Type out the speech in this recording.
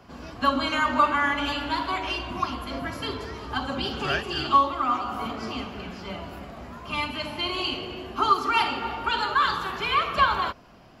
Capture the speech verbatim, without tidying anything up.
The winner will earn another eight points in pursuit of the B K T overall event championship. Kansas City, who's ready for the Monster Jam Donut?